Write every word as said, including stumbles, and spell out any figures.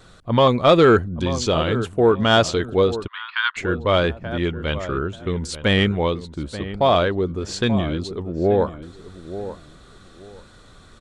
Among other designs, Fort Massac was to be captured by the adventurers, whom Spain was to supply with the sinews of war.